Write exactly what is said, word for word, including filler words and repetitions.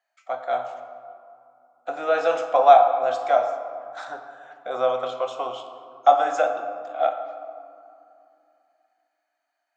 para cá. Há dois anos para lá, neste caso. Eu usava transportes públicos. Há dois anos...